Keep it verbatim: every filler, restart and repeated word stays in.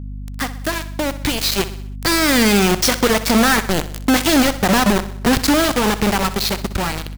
hata upishi. Mmm, chakula cha maji. Na hii ndio sababu watu wengi wanapenda mapishi ya kipwani.